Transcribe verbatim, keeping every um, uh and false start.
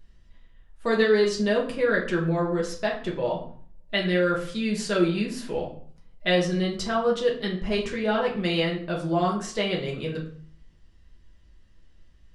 For there is no character more respectable, and there are few so useful, as an intelligent and patriotic man of long standing in the